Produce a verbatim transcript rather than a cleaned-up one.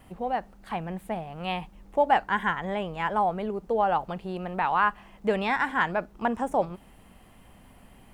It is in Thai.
พวกแบบไขมันแฝงไงพวกแบบอาหารอะไรอย่างเงี้ยเราไม่รู้ตัวหรอกบางทีมันแบบว่าเดี๋ยวนี้อาหารแบบมันผสม